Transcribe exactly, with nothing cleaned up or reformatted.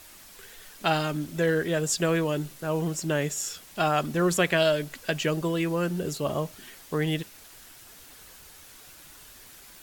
Um, there, yeah, the snowy one. That one was nice. Um, there was like a a jungly one as well, where we needed.